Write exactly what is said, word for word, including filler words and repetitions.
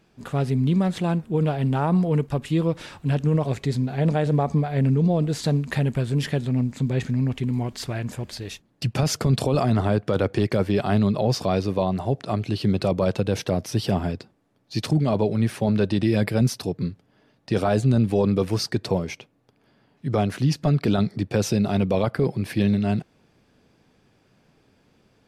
Quasi im Niemandsland, ohne einen Namen, ohne Papiere und hat nur noch auf diesen Einreisemappen eine Nummer und ist dann keine Persönlichkeit, sondern zum Beispiel nur noch die Nummer zweiundvierzig. Die Passkontrolleinheit bei der P K W-Ein- und Ausreise waren hauptamtliche Mitarbeiter der Staatssicherheit. Sie trugen aber Uniform der D D R-Grenztruppen. Die Reisenden wurden bewusst getäuscht. Über ein Fließband gelangten die Pässe in eine Baracke und fielen in ein